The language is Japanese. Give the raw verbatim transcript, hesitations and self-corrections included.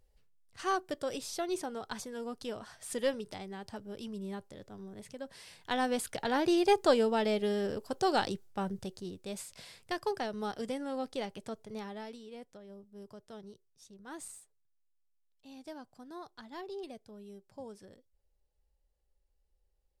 ハープと一緒にその足の動きをするみたいな多分意味になってると思うんですけど、アラベスク、アラリーレと呼ばれることが一般的です。が今回はまあ腕の動きだけ取ってね、アラリーレと呼ぶことにします。えー、ではこのアラリーレというポーズ